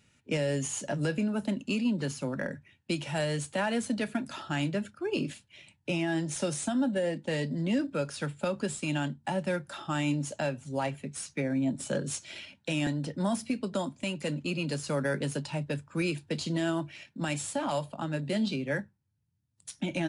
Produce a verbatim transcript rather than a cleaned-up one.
is living with an eating disorder, because that is a different kind of grief. And so some of the, the new books are focusing on other kinds of life experiences. And most people don't think an eating disorder is a type of grief. But, you know, myself, I'm a binge eater. And